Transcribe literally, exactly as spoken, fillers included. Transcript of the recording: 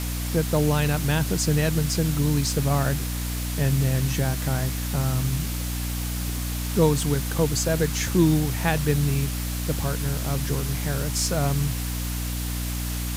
that they'll line up Matheson, Edmondson, Gouli, Savard, and then Xhekaj um, goes with Kovacevic, who had been the, the partner of Jordan Harris. Um,